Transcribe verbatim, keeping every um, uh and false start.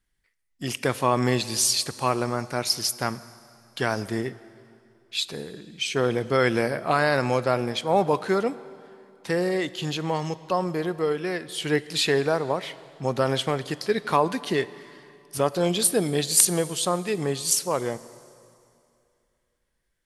İlk defa meclis, işte parlamenter sistem geldi. İşte şöyle böyle, aynen modernleşme. Ama bakıyorum T ikinci Mahmut'tan beri böyle sürekli şeyler var. Modernleşme hareketleri kaldı ki zaten öncesinde Meclis-i Mebusan diye meclis var ya.